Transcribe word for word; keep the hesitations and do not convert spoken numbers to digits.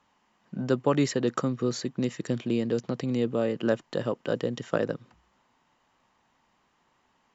The bodies had decomposed significantly and there was nothing nearby left to help identify them.